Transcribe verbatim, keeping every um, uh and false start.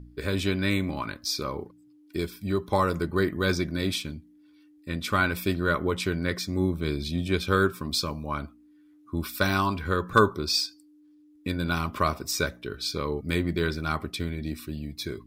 It has your name on it. So if you're part of the Great Resignation and trying to figure out what your next move is, you just heard from someone who found her purpose in the nonprofit sector. So maybe there's an opportunity for you too.